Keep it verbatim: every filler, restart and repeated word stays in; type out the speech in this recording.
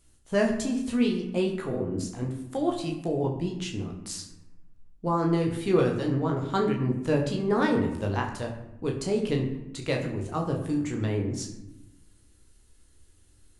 thirty-three acorns and forty-four beech nuts, while no fewer than one hundred thirty-nine of the latter were taken, together with other food remains.